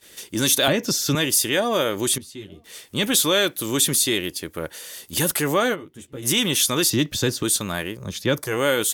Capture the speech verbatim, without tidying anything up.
И, значит, а это сценарий сериала восемь серий. Мне присылают восемь серий, типа. Я открываю, то есть, по идее, мне сейчас надо сидеть писать свой сценарий. Значит, я открываю